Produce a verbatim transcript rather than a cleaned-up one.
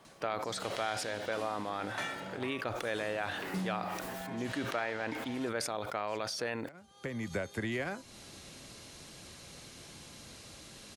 koska pääsee pelaamaan liigapelejä ja nykypäivän Ilves alkaa olla sen... penkymmentäkolme